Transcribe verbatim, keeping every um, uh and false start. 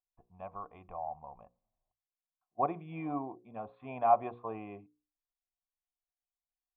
never a dull moment. What have you, you know, seen? Obviously,